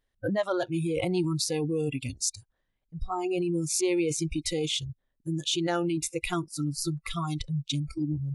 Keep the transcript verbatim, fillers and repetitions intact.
but never let me hear anyone say a word against her, implying any more serious imputation than that she now needs the counsel of some kind and gentle woman.